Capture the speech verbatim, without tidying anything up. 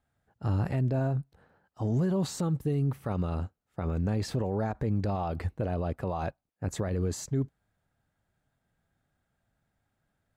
uh, and uh, a little something from a from a nice little rapping dog that I like a lot. That's right, it was Snoop